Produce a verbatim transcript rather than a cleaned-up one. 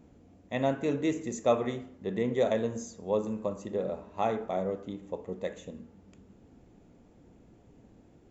And until this discovery, the danger islands wasn't considered a high priority for protection.